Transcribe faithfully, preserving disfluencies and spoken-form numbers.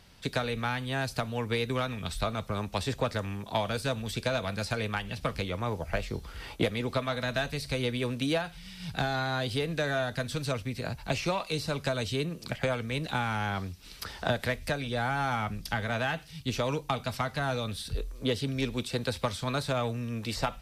música alemanya està molt bé durant una estona, però no em posis quatre hores de música de bandes alemanyes perquè jo m'avorreixo. I a mi el que m'ha agradat és que hi havia un dia eh, gent de cançons dels Beatles. Això és el que la gent realment eh, eh, crec que li ha agradat, i això el que fa que doncs, hi hagi mil vuit-centes persones a un dissabte